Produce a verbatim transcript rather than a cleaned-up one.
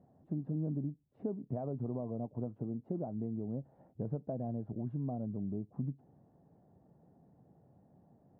지금 청년들이 취업이 대학을 졸업하거나 고등학교 졸업은 취업이 안 된 경우에 여섯 달에 한해서 오십만 원 정도의 구직